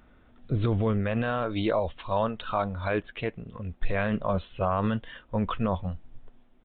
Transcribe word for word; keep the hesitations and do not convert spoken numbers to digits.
Sowohl Männer wie auch Frauen tragen Halsketten und Perlen aus Samen und Knochen.